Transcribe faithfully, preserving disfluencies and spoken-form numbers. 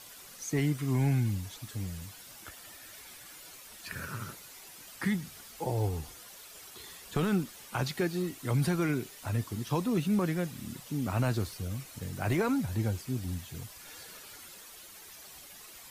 세이브룸 신청해요. 그, 어, 저는 아직까지 염색을 안 했거든요. 저도 흰머리가 좀 많아졌어요. 네, 날이 가면 날이 갈수록 늘죠.